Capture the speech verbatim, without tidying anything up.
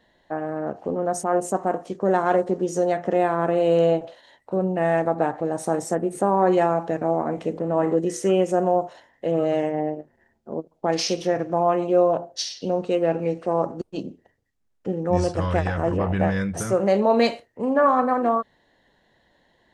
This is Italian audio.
eh, con una salsa particolare che bisogna creare con, eh, vabbè, con la salsa di soia, però anche con olio di sesamo, eh, o qualche germoglio. Non chiedermi co- di- il Di nome perché soia, io probabilmente. adesso nel momento... No, no, no.